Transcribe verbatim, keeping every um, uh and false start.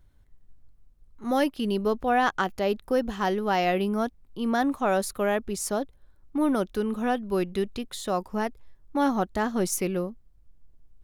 মই কিনিব পৰা আটাইতকৈ ভাল ৱায়াৰিঙত ইমান খৰচ কৰাৰ পিছত মোৰ নতুন ঘৰত বৈদ্যুতিক ছক হোৱাত মই হতাশ হৈছিলোঁ।